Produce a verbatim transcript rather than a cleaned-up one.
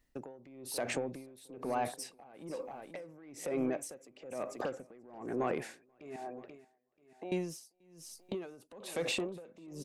physical abuse, sexual abuse, neglect, uh, you know, uh, everything that sets a kid up perfectly wrong in life. And these, these, you know, this book's fiction, but these